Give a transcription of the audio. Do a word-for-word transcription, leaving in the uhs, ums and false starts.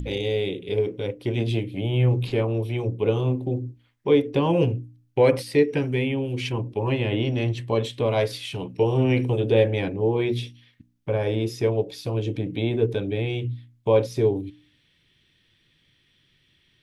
é, é aquele de vinho que é um vinho branco, ou então pode ser também um champanhe aí, né? A gente pode estourar esse champanhe quando der meia-noite, para ir ser uma opção de bebida também. Pode ser o